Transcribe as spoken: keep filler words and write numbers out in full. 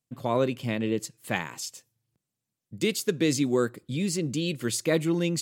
quality candidates fast. Ditch the busy work. Use Indeed for scheduling,